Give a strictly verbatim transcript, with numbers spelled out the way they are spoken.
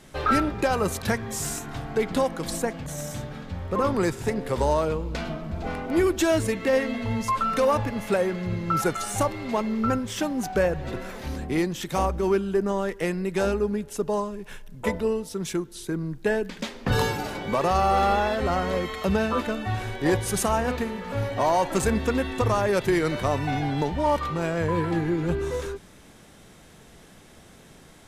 In Dallas, Texas, they talk of sex, but only think of oil. New Jersey dames go up in flames if someone mentions bed. In Chicago, Illinois, any girl who meets a boy giggles and shoots him dead. But I like America, its society offers infinite variety, and come what may,